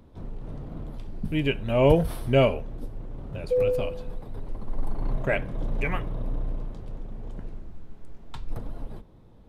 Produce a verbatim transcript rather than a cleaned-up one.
What are you doing? No. No. That's what I thought. Crap. Come on.